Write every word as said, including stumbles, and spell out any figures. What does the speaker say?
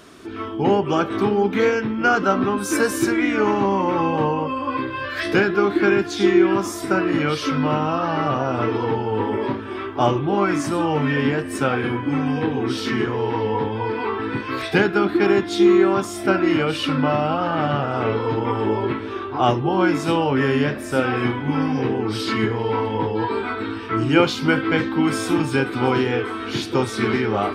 Oblak tuge nadamnom se svio, htedoh reći ostani još malo, al moj zov je jecaj ugušio. Htedoh reći ostani još malo, al moj zov je jecaj ugušio. Još me peku suze tvoje što si lila